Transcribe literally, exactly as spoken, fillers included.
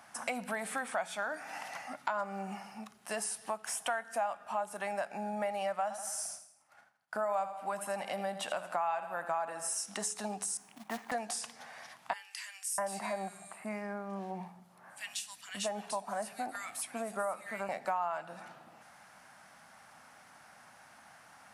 A brief refresher. Um, this book starts out positing that many of us grow up with an image of God where God is distant, distant and tends to vengeful punishment. Vengeful punishment. So we grow up sort of at God.